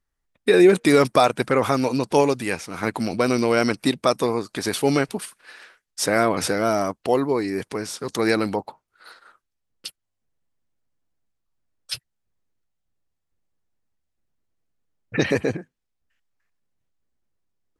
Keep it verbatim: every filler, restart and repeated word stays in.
Y es divertido en parte, pero ajá, no, no todos los días. Ajá, como, bueno, no voy a mentir, pato, que se esfume, puf, se haga, se haga polvo y después otro día lo invoco.